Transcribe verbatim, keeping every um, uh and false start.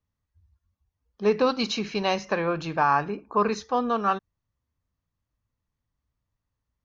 Le dodici finestre ogivali corrispondono al